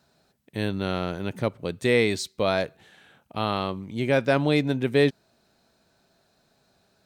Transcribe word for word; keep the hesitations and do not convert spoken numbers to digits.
in uh, in a couple of days. But um, you got them leading the division.